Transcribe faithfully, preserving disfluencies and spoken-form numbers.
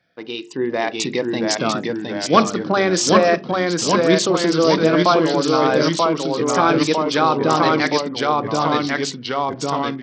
navigate through that to get things done. Once the plan is set, once resources are identified and organized, it's time to get the job done and get the job done and get the job done.